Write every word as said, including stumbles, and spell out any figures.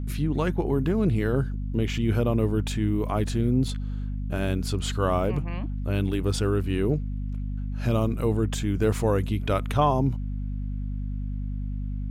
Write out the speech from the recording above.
if you like what we're doing here, make sure you head on over to iTunes and subscribe mm-hmm. and leave us a review. Head on over to therefore I geek dot com